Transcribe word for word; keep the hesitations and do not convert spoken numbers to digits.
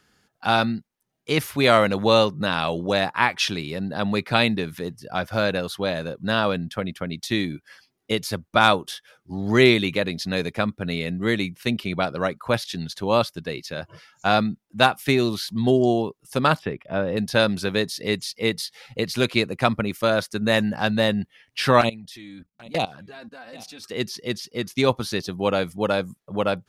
Um, if we are in a world now where actually, and, and we're kind of, it, I've heard elsewhere that now in twenty twenty-two, it's about really getting to know the company and really thinking about the right questions to ask the data. Um, that feels more thematic uh, in terms of it's it's it's it's looking at the company first and then and then trying to yeah. It's just it's it's it's the opposite of what I've what I've what I've